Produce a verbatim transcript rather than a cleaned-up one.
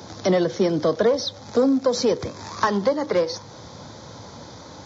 en el ciento tres punto siete. Antena tres.